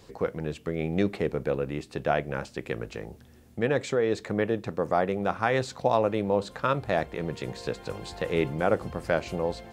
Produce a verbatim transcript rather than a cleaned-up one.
Equipment is bringing new capabilities to diagnostic imaging. MinX-Ray is committed to providing the highest quality, most compact imaging systems to aid medical professionals